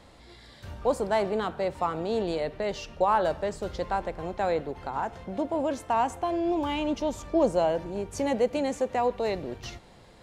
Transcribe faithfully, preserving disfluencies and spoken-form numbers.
Poți să dai vina pe familie, pe școală, pe societate că nu te-au educat. După vârsta asta nu mai ai nicio scuză, ține de tine să te autoeduci.